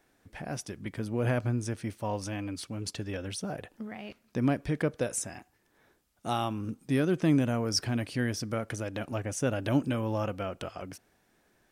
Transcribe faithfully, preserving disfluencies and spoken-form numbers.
past it, because what happens if he falls in and swims to the other side? Right. They might pick up that scent. Um, the other thing that I was kind of curious about, because I don't, like I said, I don't know a lot about dogs.